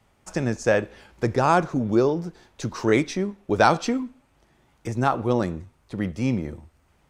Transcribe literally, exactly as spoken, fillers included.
Augustine had said, the God who willed to create you without you is not willing to redeem you